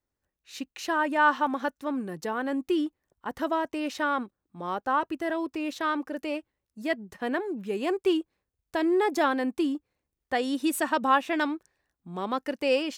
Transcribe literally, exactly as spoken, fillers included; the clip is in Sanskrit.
शिक्षायाः महत्त्वं न जानन्ति अथवा तेषां मातापितरौ तेषां कृते यत् धनं व्ययन्ति तन्न जानन्ति तैः सह भाषणं मम कृते इष्टं नास्ति।